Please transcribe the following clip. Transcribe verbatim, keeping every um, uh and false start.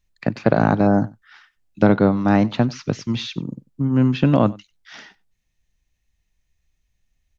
كانت فرقة على درجة مع عين شمس، بس مش م- مش النقط دي.